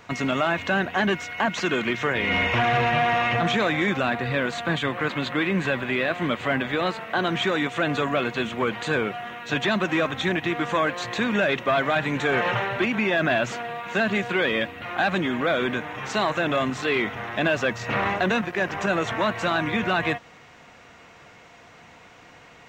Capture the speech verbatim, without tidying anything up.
Once in a lifetime, and it's absolutely free. I'm sure you'd like to hear a special Christmas greetings over the air from a friend of yours, and I'm sure your friends or relatives would too. So jump at the opportunity before it's too late by writing to B B M S, thirty-three Avenue Road, Southend-on-Sea, in Essex. And don't forget to tell us what time you'd like it